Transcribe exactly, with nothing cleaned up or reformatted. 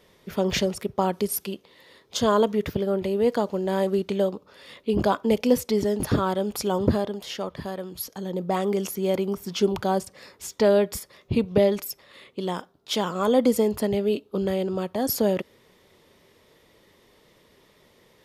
ఫంక్షన్స్కి, పార్టీస్కి చాలా బ్యూటిఫుల్గా ఉంటాయి. ఇవే కాకుండా వీటిలో ఇంకా నెక్లెస్ డిజైన్స్, హారమ్స్, లాంగ్ హారమ్స్, షార్ట్ హారమ్స్, అలానే bangles, ear rings, jhumkas, స్టర్ట్స్, hip belts, ఇలా చాలా డిజైన్స్ అనేవి ఉన్నాయన్నమాట. సో